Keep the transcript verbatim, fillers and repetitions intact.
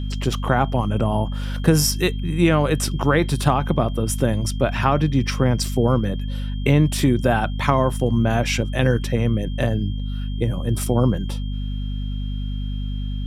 just crap on it all, because it, you know, it's great to talk about those things, but how did you transform it into that powerful mesh of entertainment and, you know, informant?